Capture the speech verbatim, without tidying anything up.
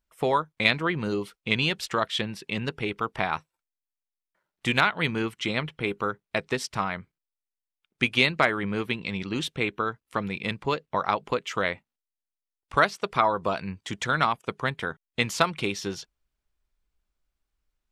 for and remove any obstructions in the paper path. Do not remove jammed paper at this time. Begin by removing any loose paper from the input or output tray. Press the power button to turn off the printer. In some cases,